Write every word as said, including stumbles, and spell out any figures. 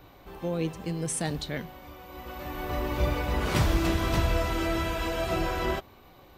void in the center.